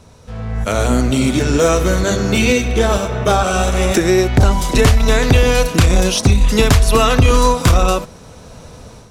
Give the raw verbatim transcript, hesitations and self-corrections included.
I need your love and I need your body. Ты там, где меня нет, не жди, не позвоню.